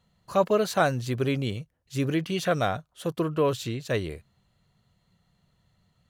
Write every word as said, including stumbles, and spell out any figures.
अखाफोर सान जिब्रै नि जिब्रैथि साना चतुर्दशी जायो।